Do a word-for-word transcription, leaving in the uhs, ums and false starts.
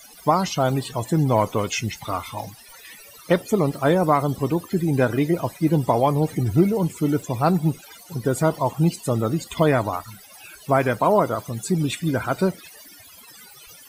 wahrscheinlich aus dem norddeutschen Sprachraum. Äpfel und Eier waren Produkte, die in der Regel auf jedem Bauernhof in Hülle und Fülle vorhanden und deshalb auch nicht sonderlich teuer waren. Weil der Bauer davon ziemlich viele hatte,